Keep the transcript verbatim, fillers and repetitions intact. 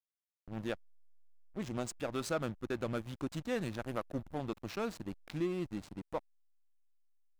comment dire, oui, je m'inspire de ça, même peut-être dans ma vie quotidienne, et j'arrive à comprendre d'autres choses, c'est des clés, des, c'est des portes